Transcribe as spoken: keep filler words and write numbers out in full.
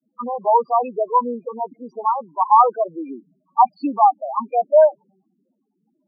में बहुत सारी जगहों में इंटरनेट की सेवाएं बहाल कर दी गई। अच्छी बात है। हम कहते हैं